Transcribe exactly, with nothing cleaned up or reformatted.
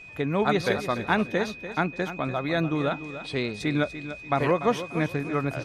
que no hubiese antes, antes, antes, antes cuando había en duda, sí, si la, Marruecos pero, neces, lo necesitaba.